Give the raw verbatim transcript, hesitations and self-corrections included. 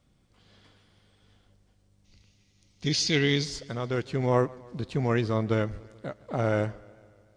This series, another tumor, the tumor is on the uh, uh,